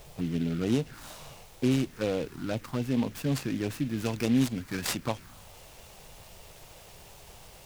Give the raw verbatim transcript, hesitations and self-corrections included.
payer le loyer. Et euh, la troisième option, c'est, il y a aussi des organismes que supportent